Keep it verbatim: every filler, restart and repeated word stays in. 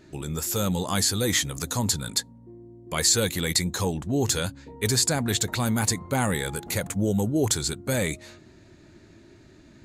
in the thermal isolation of the continent. By circulating cold water, it established a climatic barrier that kept warmer waters at bay,